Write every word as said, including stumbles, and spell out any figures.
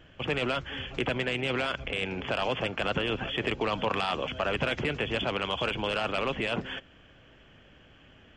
de niebla y también hay niebla en Zaragoza, en Calatayud, si circulan por la A dos. Para evitar accidentes, ya saben, lo mejor es moderar la velocidad